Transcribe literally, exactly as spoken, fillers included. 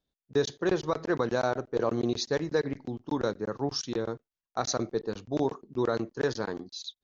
Després va treballar per al Ministeri d'Agricultura de Rússia a Sant Petersburg durant tres anys.